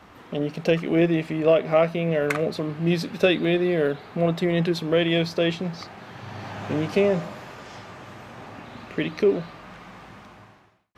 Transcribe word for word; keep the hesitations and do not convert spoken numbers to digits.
And you can take it with you if you like hiking or want some music to take with you or want to tune into some radio stations. And you can. Pretty cool.